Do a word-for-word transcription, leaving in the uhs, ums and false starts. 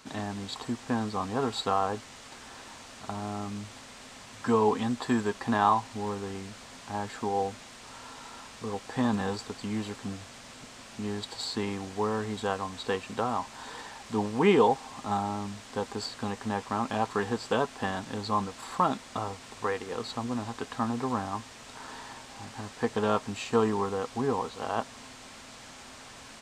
and these two pins on the other side um, go into the canal where the actual little pin is that the user can use to see where he's at on the station dial. The wheel um, that this is going to connect around after it hits that pin is on the front of the radio, so I'm going to have to turn it around and kind of pick it up and show you where that wheel is at.